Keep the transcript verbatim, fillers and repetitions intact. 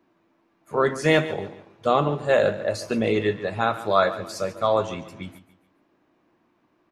For example, Donald Hebb estimated the half-life of psychology to be